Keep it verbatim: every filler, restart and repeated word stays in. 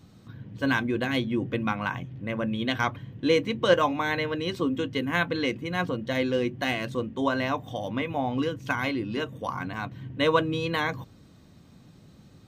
สนามอยู่ได้อยู่เป็นบางรายในวันนี้นะครับเรทที่เปิดออกมาในวันนี้ ศูนย์จุดเจ็ดห้า เป็นเรทที่น่าสนใจเลยแต่ส่วนตัวแล้วขอไม่มองเลือกซ้ายหรือเลือกขวานะครับในวันนี้นะ